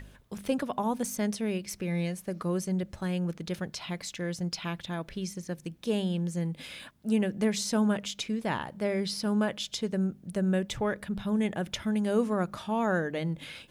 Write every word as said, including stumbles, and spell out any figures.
Think of all the sensory experience that goes into playing with the different textures and tactile pieces of the games. And, you know, there's so much to that. There's so much to the the motoric component of turning over a card and